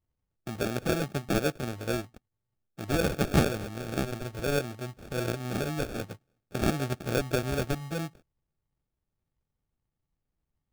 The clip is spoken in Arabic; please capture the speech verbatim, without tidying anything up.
أنا فعلا كنت لغاية وأنا صغير فعلا فعلا فعلا فعلا عندي ذكريات جميلة جدا